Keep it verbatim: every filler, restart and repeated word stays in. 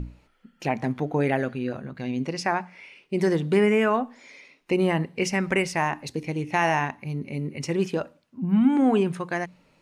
claro, tampoco era lo que, yo, lo que a mí me interesaba. Y entonces B B D O tenían esa empresa especializada en, en, en servicio muy enfocada